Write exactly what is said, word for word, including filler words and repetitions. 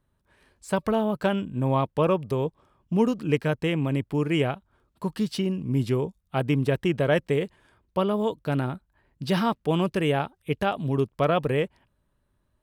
ᱥᱟᱯᱲᱟᱣ ᱟᱠᱟᱱ ᱱᱚᱣᱟ ᱯᱚᱨᱚᱵᱽ ᱫᱚ ᱢᱩᱬᱩᱫ ᱞᱮᱠᱟᱛᱮ ᱢᱚᱱᱤᱯᱩᱨ ᱨᱮᱭᱟᱜ ᱠᱩᱠᱤᱼᱪᱤᱱ-ᱢᱤᱡᱳ ᱟᱹᱫᱤᱢ ᱡᱟᱹᱛᱤ ᱫᱟᱨᱟᱭᱛᱮ ᱯᱟᱞᱟᱣᱚᱜ ᱠᱟᱱᱟ, ᱡᱟᱦᱟᱸ ᱯᱚᱱᱚᱛ ᱨᱮᱭᱟᱜ ᱮᱴᱟᱜ ᱢᱩᱲᱩᱫ ᱯᱟᱨᱟᱵᱽ ᱨᱮ